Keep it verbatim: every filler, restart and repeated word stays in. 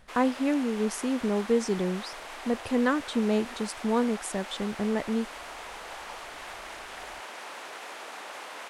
I hear you receive no visitors, but cannot you make just one exception and let me